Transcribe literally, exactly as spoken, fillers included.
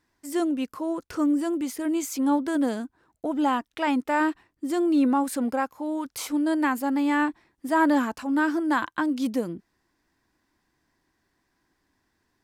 जों बिखौ थोंजों बिसोरनि सिङाव दोनो, अब्ला क्लायेन्टआ जोंनि मावसोमग्राखौ थिसननो नाजानाया जानो हाथावना होन्ना आं गिदों।